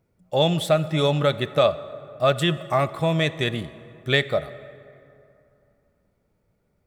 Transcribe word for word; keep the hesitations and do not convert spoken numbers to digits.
ଓମ୍ ଶାନ୍ତି ଓମ୍‌ର ଗୀତ 'ଅଜୀବ ଆଁଖୋଁ ମେଁ ତେରୀ' ପ୍ଲେ କର